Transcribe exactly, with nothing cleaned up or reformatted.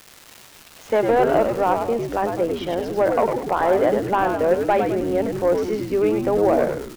Several of Ruffin's plantations were occupied and plundered by Union forces during the war.